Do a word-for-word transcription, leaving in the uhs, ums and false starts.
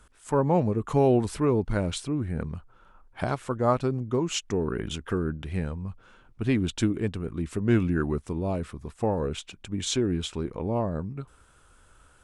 For a moment a cold thrill passed through him. Half-forgotten ghost stories occurred to him, but he was too intimately familiar with the life of the forest to be seriously alarmed.